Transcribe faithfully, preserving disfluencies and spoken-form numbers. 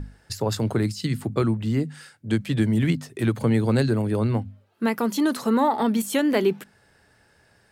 Restauration collective, il ne faut pas l'oublier, depuis deux mille huit et le premier Grenelle de l'environnement. Ma cantine autrement ambitionne d'aller plus